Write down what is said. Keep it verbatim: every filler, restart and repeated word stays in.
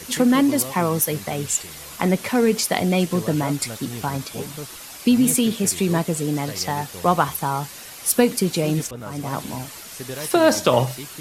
the tremendous perils they faced, and the courage that enabled the men to keep fighting. B B C History magazine editor Rob Attar spoke to James to find out more. First off,